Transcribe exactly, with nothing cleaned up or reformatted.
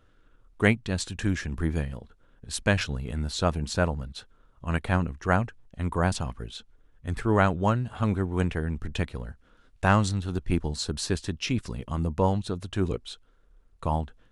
Great destitution prevailed, especially in the southern settlements, on account of drought and grasshoppers, and throughout one hunger winter in particular, thousands of the people subsisted chiefly on the bulbs of the tulips, called